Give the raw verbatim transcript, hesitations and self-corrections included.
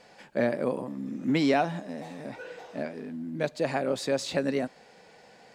Eh, och Mia eh, mötte jag här och så jag känner igen